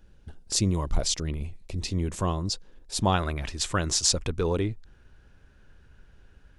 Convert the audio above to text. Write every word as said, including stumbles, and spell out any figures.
Signor Pastrini, continued Franz, smiling at his friend's susceptibility.